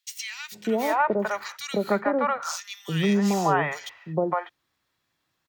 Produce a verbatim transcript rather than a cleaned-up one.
сти авторов, про которых занимаюсь